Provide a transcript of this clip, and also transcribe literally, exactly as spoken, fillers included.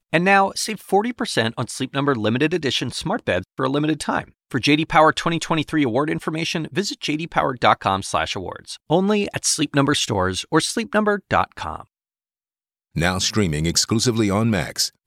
And now, save forty percent on Sleep Number limited edition smart beds for a limited time. For J D Power twenty twenty-three award information, visit j d power dot com slash awards. Only at Sleep Number stores or sleep number dot com. Now streaming exclusively on Max,